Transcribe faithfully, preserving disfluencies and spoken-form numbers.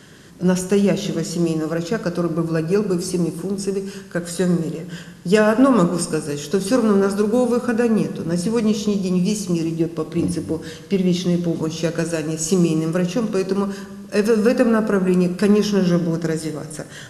настоящего семейного врача, который бы владел бы всеми функциями, как в всем мире. Я одно могу сказать, что все равно у нас другого выхода нету. На сегодняшний день весь мир идет по принципу первичной помощи, оказания семейным врачом, поэтому в этом направлении, конечно же, будет развиваться.